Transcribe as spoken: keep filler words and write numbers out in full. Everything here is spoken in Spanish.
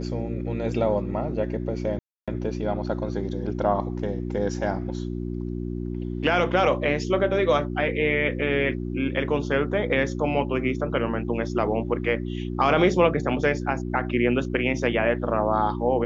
es un, un eslabón más, ya que pues evidentemente sí vamos a conseguir el trabajo que, que deseamos. Claro, claro, es lo que te digo, eh, eh, el concepte es, como tú dijiste anteriormente, un eslabón, porque ahora mismo lo que estamos es adquiriendo experiencia ya de trabajo.